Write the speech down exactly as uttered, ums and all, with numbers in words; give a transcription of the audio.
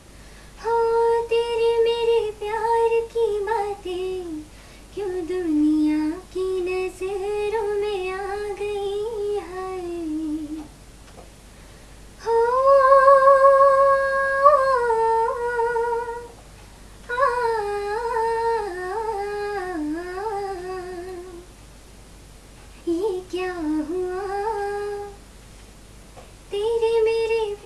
हाँ तेरे मेरे प्यार की बातें क्यों दुनिया की नजरों में आ गई है। ये क्या हुआ तेरे मेरे